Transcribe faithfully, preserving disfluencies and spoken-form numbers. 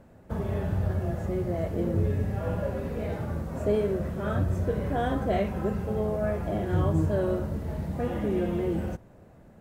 Say that in stay in constant contact with the Lord, and also pray for your mate.